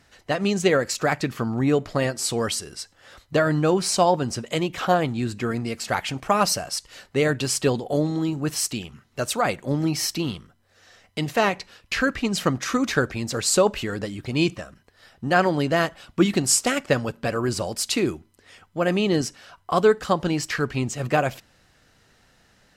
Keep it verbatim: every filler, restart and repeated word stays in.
That means they are extracted from real plant sources. There are no solvents of any kind used during the extraction process. They are distilled only with steam. That's right, only steam. In fact, terpenes from true terpenes are so pure that you can eat them. Not only that, but you can stack them with better results too. What I mean is, other companies' terpenes have got a